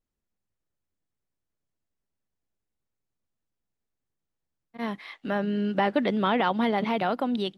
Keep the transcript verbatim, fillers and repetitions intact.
À, mà ừm, bà có định mở rộng hay là thay đổi công việc